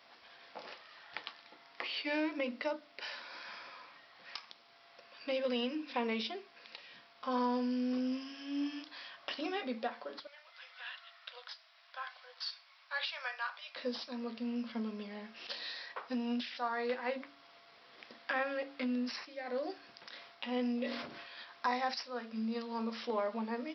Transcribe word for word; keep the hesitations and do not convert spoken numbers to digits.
Pure Makeup Maybelline foundation. Um, I think it might be backwards when I look like that. It looks backwards. Actually, it might not be because I'm looking from a mirror. And sorry, I I'm in Seattle, and I have to like kneel on the floor when I make